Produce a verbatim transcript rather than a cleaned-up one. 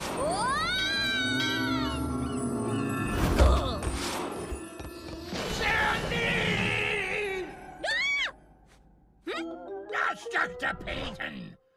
Sandy! Ah! Hmm? That's Doctor Peyton.